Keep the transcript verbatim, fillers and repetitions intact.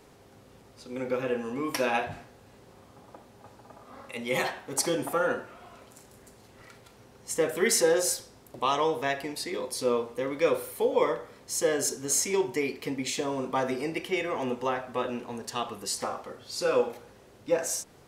So I'm going to go ahead and remove that. And yeah, it's good and firm. Step three says bottle vacuum sealed. So there we go. Four says the seal date can be shown by the indicator on the black button on the top of the stopper. So yes,